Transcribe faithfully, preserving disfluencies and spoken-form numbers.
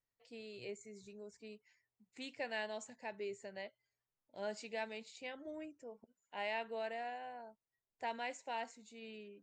que esses jingles que fica na nossa cabeça, né? Antigamente tinha muito. Aí agora tá mais fácil de,